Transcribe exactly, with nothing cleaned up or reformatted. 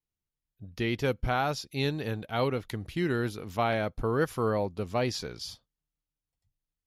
Data pass in and out of computers via peripheral devices.